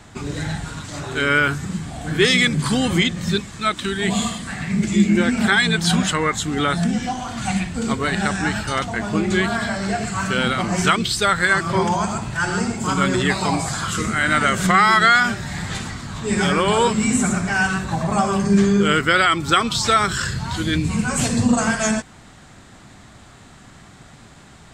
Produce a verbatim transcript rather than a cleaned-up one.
Äh, wegen Covid sind natürlich wieder keine Zuschauer zugelassen. Aber ich habe mich gerade erkundigt, wer am Samstag herkommt. Und dann hier kommt schon einer der Fahrer. Hallo. Ich werde am Samstag zu den